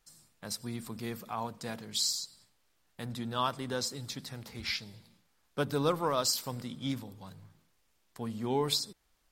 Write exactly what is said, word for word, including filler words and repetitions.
as we forgive our debtors. And do not lead us into temptation, but deliver us from the evil one. For yours